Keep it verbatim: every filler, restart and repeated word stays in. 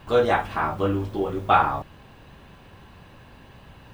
ก็อยากถามว่ารู้ตัวหรือเปล่า